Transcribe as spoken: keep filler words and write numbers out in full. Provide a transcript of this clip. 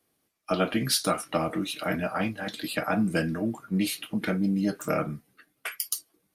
Allerdings darf dadurch eine einheitliche Anwendung nicht unterminiert werden.